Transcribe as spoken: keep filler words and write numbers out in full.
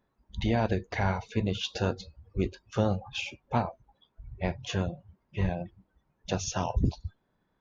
The other car finished third with Feng Shupai and Chen Bian Zhaoshao.